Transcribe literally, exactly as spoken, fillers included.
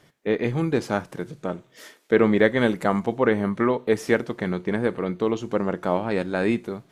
E- Es un desastre total. Pero mira que en el campo, por ejemplo, es cierto que no tienes de pronto los supermercados allá al ladito.